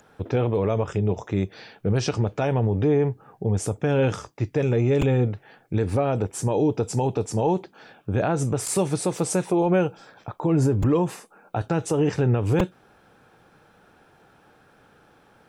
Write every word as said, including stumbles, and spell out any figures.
יותר בעולם החינוך, כי במשך מאתיים עמודים הוא מספר איך תיתן לילד לבד, עצמאות, עצמאות, עצמאות, ואז בסוף בסוף הספר הוא אומר, הכל זה בלוף, אתה צריך לנווט.